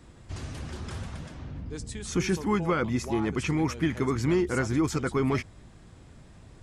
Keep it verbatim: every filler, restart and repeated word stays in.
Существует два объяснения, почему у шпильковых змей развился такой мощный